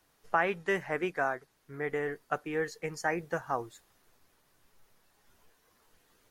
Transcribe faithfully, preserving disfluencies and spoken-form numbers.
Despite the heavy guard, Midir appears inside the house.